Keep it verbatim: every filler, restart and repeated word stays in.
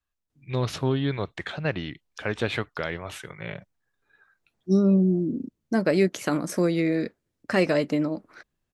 のそういうのってかなりカルチャーショックありますよね。うん。なんか、ゆうきさんはそういう海外での